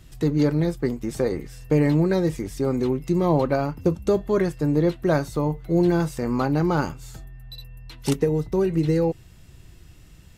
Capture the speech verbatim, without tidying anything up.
este viernes veintiséis, pero en una decisión de última hora se optó por extender el plazo una semana más. Si te gustó el video,